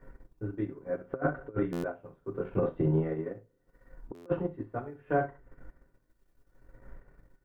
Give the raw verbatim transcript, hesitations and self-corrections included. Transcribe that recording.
Zbijú herca, ktorý judášom v skutočnosti nie je. Útočníci sami však